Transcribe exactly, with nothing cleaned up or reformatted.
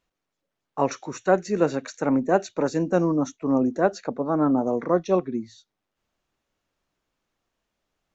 Els costats i les extremitats presenten unes tonalitats que poden anar del roig al gris.